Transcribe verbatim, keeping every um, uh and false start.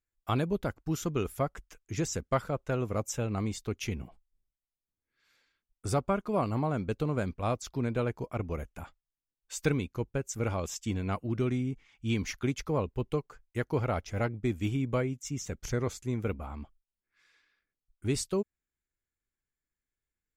A nebo tak působil fakt, že se pachatel vracel na místo činu. Zaparkoval na malém betonovém plácku nedaleko arboreta. Strmý kopec vrhal stín na údolí, jímž kličkoval potok jako hráč rugby vyhýbající se přerostlým vrbám. Vystoup